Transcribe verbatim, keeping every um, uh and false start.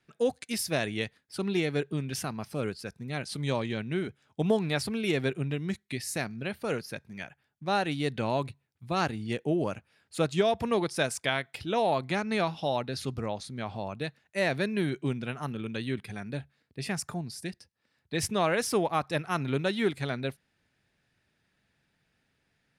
och i Sverige som lever under samma förutsättningar som jag gör nu. Och många som lever under mycket sämre förutsättningar. Varje dag, varje år. Så att jag på något sätt ska klaga när jag har det så bra som jag har det. Även nu under en annorlunda julkalender. Det känns konstigt. Det är snarare så att en annorlunda julkalender